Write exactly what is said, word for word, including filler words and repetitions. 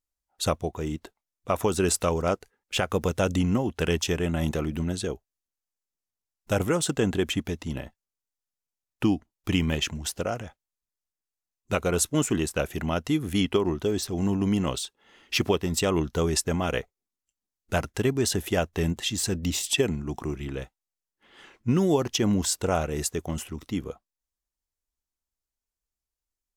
S-a pocăit, a fost restaurat și a căpătat din nou trecere înaintea lui Dumnezeu. Dar vreau să te întreb și pe tine. Tu primești mustrarea? Dacă răspunsul este afirmativ, viitorul tău este unul luminos și potențialul tău este mare. Dar trebuie să fii atent și să discerni lucrurile. Nu orice mustrare este constructivă.